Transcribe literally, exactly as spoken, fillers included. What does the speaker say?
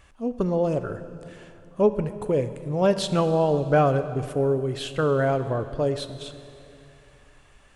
Open the letter. Open it quick and let's know all about it before we stir out of our places.